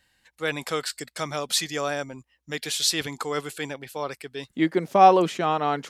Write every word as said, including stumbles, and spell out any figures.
Brandon Cooks could come help C D L M and make this receiving core everything that we thought it could be. You can follow Sean on